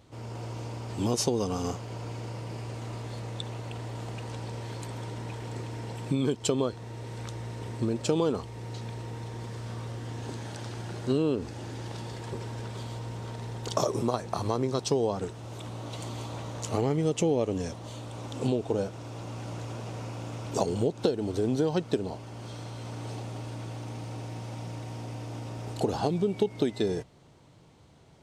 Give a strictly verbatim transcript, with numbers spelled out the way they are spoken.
うまそうだな。めっちゃうまい。めっちゃうまいな。うん。あ、うまい。甘みが超ある。甘みが超あるね。もうこれ、あ、思ったよりも全然入ってるな。これ半分取っといて